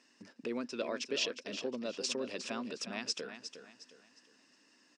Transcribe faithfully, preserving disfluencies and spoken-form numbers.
They went to the archbishop and told him that the sword had found its master.